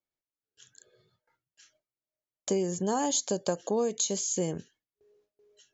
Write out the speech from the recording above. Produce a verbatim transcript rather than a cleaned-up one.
ты знаешь что такое часы